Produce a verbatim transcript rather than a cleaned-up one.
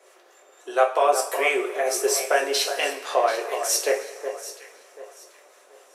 La Paz grew as the Spanish Empire extended.